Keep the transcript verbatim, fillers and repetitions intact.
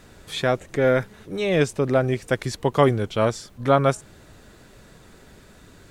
w siatkę. Nie jest to dla nich taki spokojny czas. Dla nas